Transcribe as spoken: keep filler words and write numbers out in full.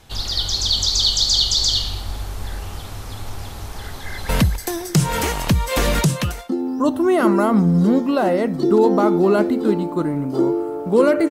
প্রথমে আমরা মুগলাইয়ের ডো বা গোলাটি তৈরি করে নিব। গোলাটি